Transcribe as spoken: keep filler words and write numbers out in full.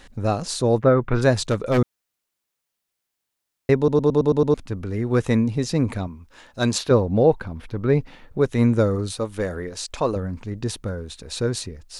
Thus, although possessed of own comfortably within his income, and still more comfortably within those of various tolerantly disposed associates.